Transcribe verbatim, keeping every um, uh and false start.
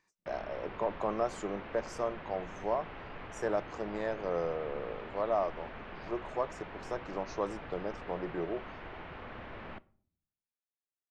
euh, qu'on qu'on a sur une personne qu'on voit, c'est la première. Euh, voilà, donc je crois que c'est pour ça qu'ils ont choisi de te mettre dans les bureaux.